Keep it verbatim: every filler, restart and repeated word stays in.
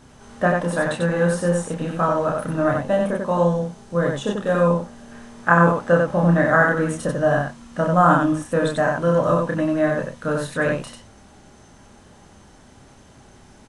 ductus arteriosus, if you follow up from the right ventricle, where it should go, out the pulmonary arteries to the, the lungs, there's that little opening there that goes straight